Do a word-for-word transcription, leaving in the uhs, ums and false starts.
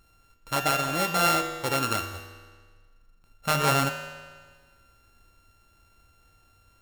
تبرانه و خدا نگهدار. همراهان